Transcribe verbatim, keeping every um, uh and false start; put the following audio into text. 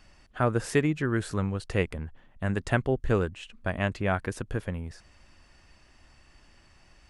How the city Jerusalem was taken, and the temple pillaged by Antiochus Epiphanes.